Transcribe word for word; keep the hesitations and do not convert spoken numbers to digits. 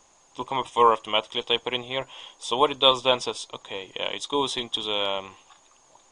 it will come up for automatically type it in here. So what it does then says, okay, yeah, it goes into the um,